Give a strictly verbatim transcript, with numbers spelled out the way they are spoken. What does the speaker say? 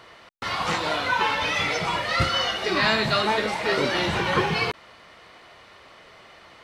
Genelde çalışırız.